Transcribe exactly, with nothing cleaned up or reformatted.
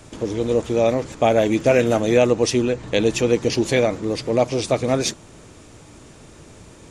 Posición de los ciudadanos para evitar en la medida de lo posible el hecho de que sucedan los colapsos estacionales.